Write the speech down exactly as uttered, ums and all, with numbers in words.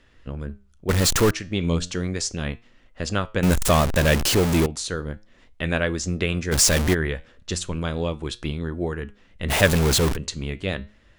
Gentlemen, what has tortured me most during this night has not been the thought that I'd killed the old servant, and that I was in danger of Siberia just when my love was being rewarded, and heaven was open to me again.